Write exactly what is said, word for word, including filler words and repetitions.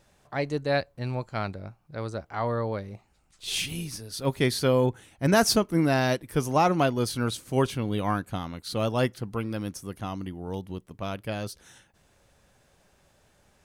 I did that in Wakanda. That was an hour away. Jesus. Okay, so, and that's something that, because a lot of my listeners, fortunately, aren't comics, so I like to bring them into the comedy world with the podcast.